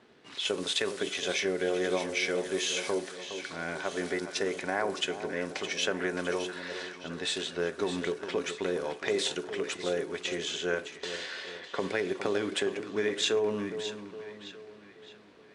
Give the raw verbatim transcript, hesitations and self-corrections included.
Some of the still pictures I showed earlier on showed this hub uh, having been taken out of the main clutch assembly in the middle, and this is the gummed up clutch plate or pasted up clutch plate, which is uh, completely polluted with its own